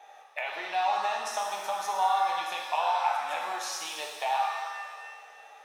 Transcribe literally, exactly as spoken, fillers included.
Every now and then something comes along and you think, oh, I've never seen it that